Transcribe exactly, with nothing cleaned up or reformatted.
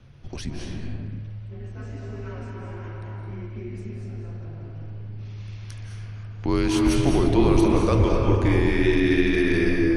posible. Pues un poco de todo nos está faltando, porque